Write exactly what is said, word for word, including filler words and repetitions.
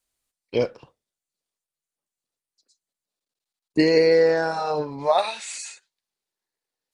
Ja. Der was?